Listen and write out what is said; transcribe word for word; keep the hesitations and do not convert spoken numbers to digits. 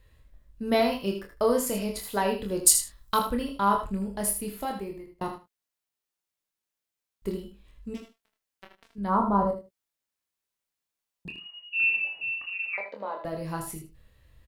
ਮੈਂ ਇੱਕ ਅਸਹਿਜ ਫ਼ਲਾਈਟ ਵਿੱਚ ਆਪਣੇ ਆਪ ਨੂੰ ਅਸਤੀਫਾ ਦੇ ਦਿੱਤਾ ਯਾਤਰੀ ਨਾ ਮਾਰਨ ਦੀ ਹਿੰਮਤ ਮਾਰਦਾ ਰਿਹਾ ਸੀ।